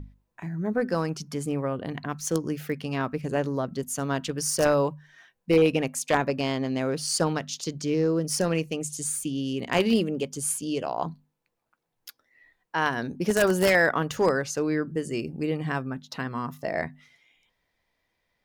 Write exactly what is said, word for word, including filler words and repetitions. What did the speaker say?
I remember going to Disney World and absolutely freaking out because I loved it so much. It was so big and extravagant, and there was so much to do and so many things to see. I didn't even get to see it all um, because I was there on tour, so we were busy. We didn't have much time off there.